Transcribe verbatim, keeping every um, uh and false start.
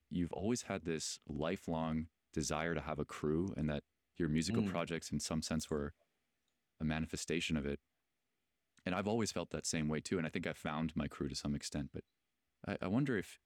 you've always had this lifelong desire to have a crew, and that your musical mm. projects in some sense were a manifestation of it. And I've always felt that same way too. And I think I found my crew to some extent, but I, I wonder if